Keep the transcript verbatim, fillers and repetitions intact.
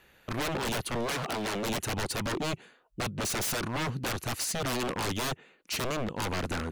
روم آیت الله علامه طباطبایی قدس سره در تفسیر این آیه چنین آوردند: